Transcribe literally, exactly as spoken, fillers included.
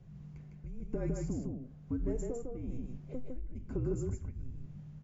B 代数 Vanessa Lee and Nicholas Green.